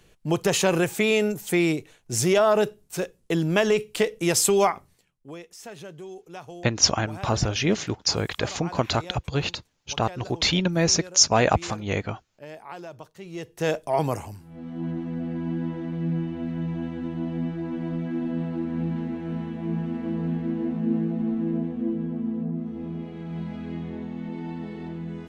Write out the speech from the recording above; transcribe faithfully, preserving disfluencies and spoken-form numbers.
متشرفين في زيارة الملك يسوع وسجدوا له. Wenn zu einem Passagierflugzeug der Funkkontakt abbricht, starten routinemäßig zwei Abfangjäger. على بقية عمرهم.